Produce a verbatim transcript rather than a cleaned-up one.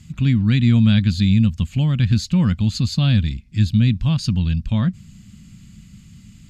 weekly radio magazine of the Florida Historical Society is made possible in part